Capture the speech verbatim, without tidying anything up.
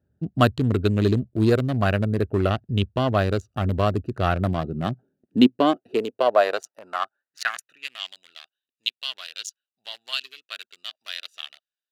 മറ്റ് മൃഗങ്ങളിലും ഉയർന്ന മരണനിരക്കുള്ള Nipah virus അണുബാധയ്ക്ക് കാരണമാകുന്ന നിപാ ഹെനിപാവൈറസ് എന്ന ശാസ്ത്രീയ നാമമുള്ള നിപാ വൈറസ് വവ്വാലുകൾ പരത്തുന്ന വൈറസാണ്.